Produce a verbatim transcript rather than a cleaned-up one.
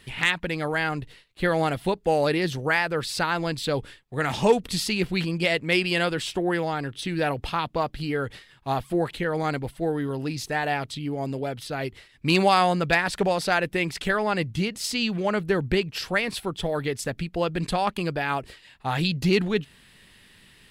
happening around Carolina football. It is rather silent, so we're going to hope to see if we can get maybe another storyline or two that'll pop up here uh, for Carolina before we release that out to you on the website. Meanwhile, on the basketball side of things, Carolina did see one of their big transfer targets that people have been talking about. Uh, he did with